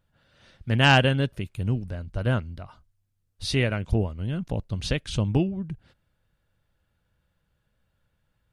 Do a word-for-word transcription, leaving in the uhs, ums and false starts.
Men ärendet fick en oväntad ända. Sedan konungen fått de sex ombord